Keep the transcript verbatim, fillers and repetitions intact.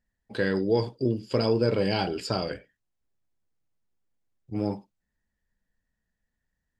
que hubo un fraude real, ¿sabes? Como,